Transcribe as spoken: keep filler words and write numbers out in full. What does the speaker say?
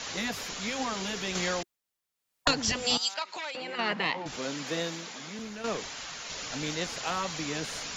If you are living your Как же мне никакой не надо. Open, then you know. I mean, it's obvious